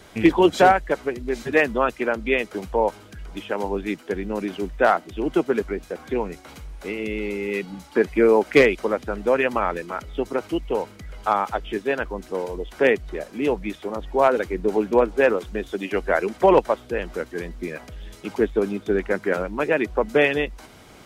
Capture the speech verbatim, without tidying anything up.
Difficoltà sì. Vedendo anche l'ambiente un po', diciamo così, per i non risultati, soprattutto per le prestazioni, e perché ok, con la Sampdoria male, ma soprattutto a, a Cesena contro lo Spezia, lì ho visto una squadra che dopo il due a zero ha smesso di giocare, un po' lo fa sempre la Fiorentina in questo inizio del campionato, magari fa bene